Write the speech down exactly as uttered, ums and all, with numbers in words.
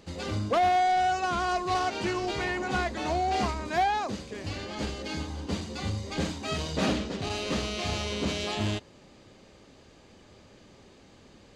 Well, I'll rock you, baby, like no one else can.